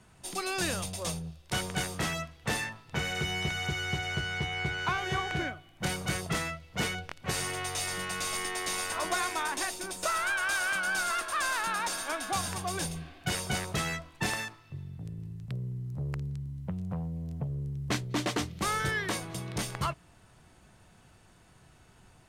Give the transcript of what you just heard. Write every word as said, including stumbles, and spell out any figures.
Por limpa.